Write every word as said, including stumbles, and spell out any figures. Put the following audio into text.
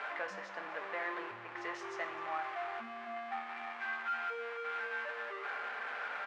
ecosystem that barely exists anymore.